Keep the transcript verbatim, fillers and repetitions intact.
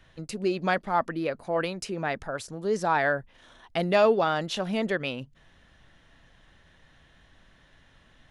to leave my property according to my personal desire, and no one shall hinder me.